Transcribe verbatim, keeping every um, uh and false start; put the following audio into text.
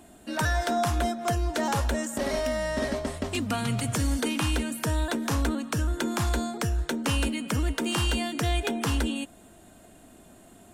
लायों में पंजाब से बांध चूंदड़ियों साको तो तेर धोती अगर की